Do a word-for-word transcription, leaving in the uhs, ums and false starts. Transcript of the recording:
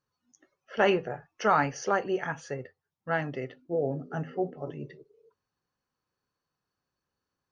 Flavour: dry, slightly acid, rounded, warm and full-bodied.